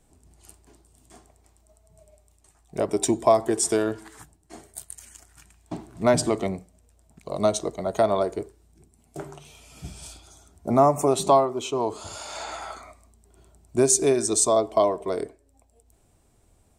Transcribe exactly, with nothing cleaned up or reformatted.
You have the two pockets there. Nice looking. Uh, nice looking. I kind of like it. And now for the star of the show. This is the S O G Power Play.